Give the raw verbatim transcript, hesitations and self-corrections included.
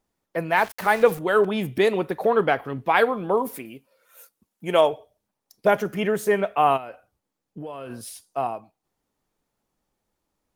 And that's kind of where we've been with the cornerback room. Byron Murphy, you know, Patrick Peterson uh, was um,